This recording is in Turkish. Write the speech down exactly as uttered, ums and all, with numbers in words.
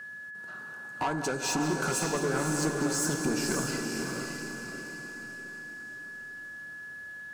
Ancak şimdi kasabada yalnızca bir Sırp yaşıyor.